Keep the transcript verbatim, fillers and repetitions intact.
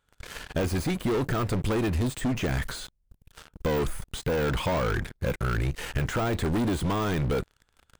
As Ezekiel contemplated his two jacks, both stared hard at Ernie and tried to read his mind, but